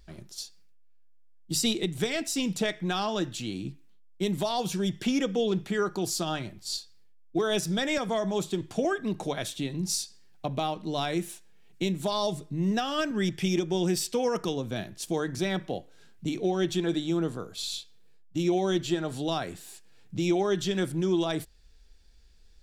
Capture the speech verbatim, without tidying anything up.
science. You see, advancing technology involves repeatable empirical science, whereas many of our most important questions about life involve non-repeatable historical events. For example, the origin of the universe, the origin of life, the origin of new life.